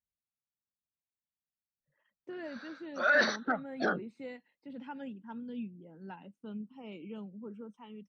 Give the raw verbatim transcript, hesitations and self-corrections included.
对，就是可能他们有一些就是他们以他们的语言来分配任务，或者说参与